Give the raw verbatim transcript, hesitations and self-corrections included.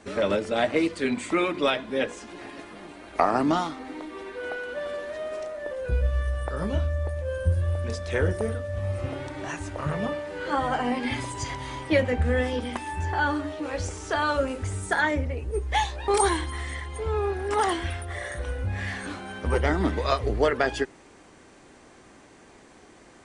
Fellas, I hate to intrude like this. Irma? Irma? Miss Tarradale? That's Irma? Oh, Ernest, you're the greatest. Oh, you are so exciting. But Irma, uh, what about your...